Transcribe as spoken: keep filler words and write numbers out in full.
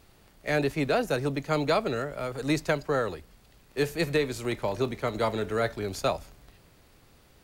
And if he does that, he'll become governor, uh, at least temporarily. If, if Davis is recalled, he'll become governor directly himself.